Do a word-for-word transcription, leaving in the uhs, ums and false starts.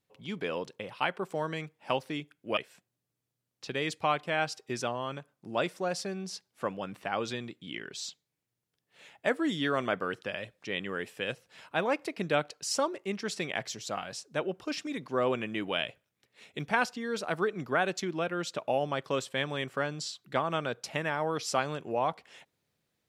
you build a high-performing, healthy life. Today's podcast is on life lessons from one thousand years. Every year on my birthday, January fifth, I like to conduct some interesting exercise that will push me to grow in a new way. In past years, I've written gratitude letters to all my close family and friends, gone on a ten-hour silent walk,